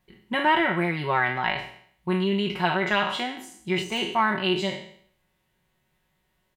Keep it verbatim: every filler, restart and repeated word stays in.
No matter where you are in life, when you need coverage options, your State Farm agent